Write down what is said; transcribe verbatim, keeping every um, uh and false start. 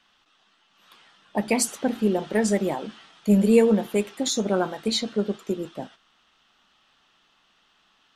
Aquest perfil empresarial tindria un efecte sobre la mateixa productivitat.